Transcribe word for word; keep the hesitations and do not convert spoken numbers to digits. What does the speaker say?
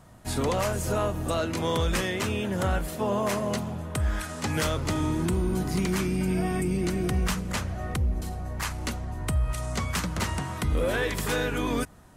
تو از اول مال این حرفا نبودی، ای فرود